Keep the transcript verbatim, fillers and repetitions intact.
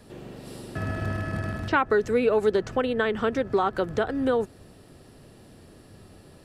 Chopper three over the twenty-nine hundred block of Dutton Mill